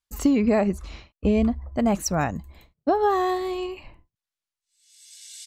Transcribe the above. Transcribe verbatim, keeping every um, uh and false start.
See you guys in the next one. Bye bye.